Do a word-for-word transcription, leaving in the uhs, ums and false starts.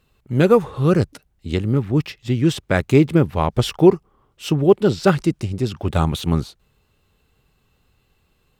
مےٚ گوٚو حٲرتھ ییٚلہ مےٚ وچھ ز یس پیکج مےٚ واپس کوٚر سُہ ووت نہٕ زانٛہہ تہ تہنٛدس گدامس منٛز!